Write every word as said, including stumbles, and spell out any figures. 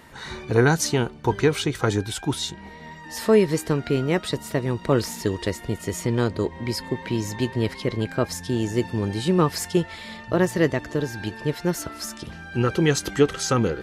Relacje po pierwszej fazie dyskusji. Swoje wystąpienia przedstawią polscy uczestnicy synodu, biskupi Zbigniew Kiernikowski i Zygmunt Zimowski oraz redaktor Zbigniew Nosowski. Natomiast Piotr Samery